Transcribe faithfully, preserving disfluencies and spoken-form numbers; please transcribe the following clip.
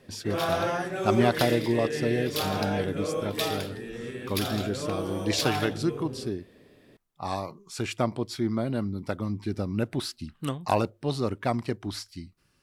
Sveta. Tam nějaká regulace je, samozřejmě registrace, kolik můžeš sázet. Když seš v exekuci a seš tam pod svým jménem, tak on tě tam nepustí. No. Ale pozor, kam tě pustí.